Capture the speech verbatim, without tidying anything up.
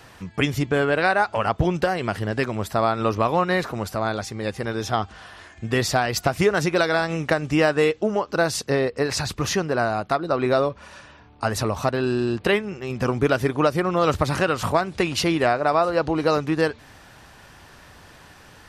Príncipe de Vergara, hora punta, imagínate cómo estaban los vagones, cómo estaban las inmediaciones de esa, de esa estación, así que la gran cantidad de humo tras eh, esa explosión de la tablet ha obligado a desalojar el tren e interrumpir la circulación. Uno de los pasajeros, Juan Teixeira, ha grabado y ha publicado en Twitter